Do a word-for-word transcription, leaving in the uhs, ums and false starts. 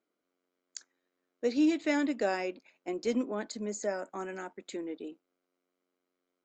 But he had found a guide and didn't want to miss out on an opportunity.